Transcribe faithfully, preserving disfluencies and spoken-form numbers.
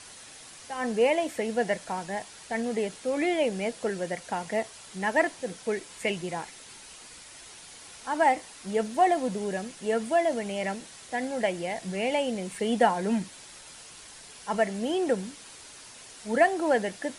தான் வேலை செய்வதற்காக, தன்னுடைய தொழிலை மேற்கொள்வதற்காக நகரத்திற்குள் செல்கிறார். அவர் எவ்வளவு தூரம் எவ்வளவு நேரம் தன்னுடைய வேலையினை செய்தாலும் அவர் மீண்டும் உறங்குவதற்கு